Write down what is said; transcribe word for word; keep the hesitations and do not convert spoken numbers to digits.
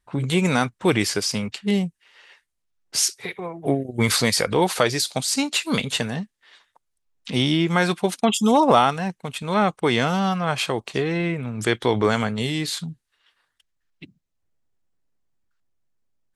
fico indignado por isso, assim, que s- o, o influenciador faz isso conscientemente, né? E, mas o povo continua lá, né? Continua apoiando, acha ok, não vê problema nisso.